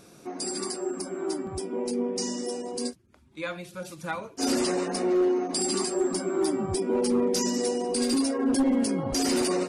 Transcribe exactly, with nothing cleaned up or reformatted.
Do you have any special talent?